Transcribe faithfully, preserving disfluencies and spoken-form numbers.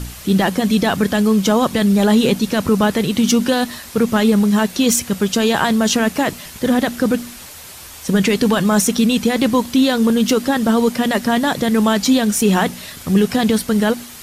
Tindakan tidak bertanggungjawab dan menyalahi etika perubatan itu juga berupaya menghakis kepercayaan masyarakat terhadap keber... Sementara itu, buat masa kini tiada bukti yang menunjukkan bahawa kanak-kanak dan remaja yang sihat memerlukan dos penggal